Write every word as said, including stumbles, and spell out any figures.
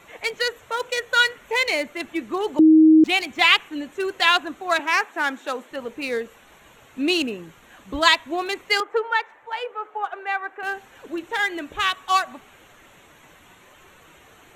and just focus on tennis. If you Google Janet Jackson, the two thousand four halftime show still appears. Meaning, black woman still too much flavor for America. We turn them pop art before